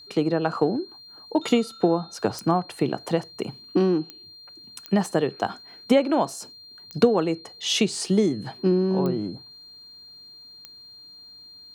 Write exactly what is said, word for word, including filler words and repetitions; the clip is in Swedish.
lycklig relation. Och kryss på ska snart fylla trettio. Mm. Nästa ruta. Diagnos. Dåligt kyssliv. Mm. Oj.